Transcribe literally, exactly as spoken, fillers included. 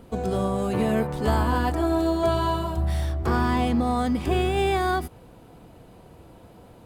Blåer plater, I'm on here.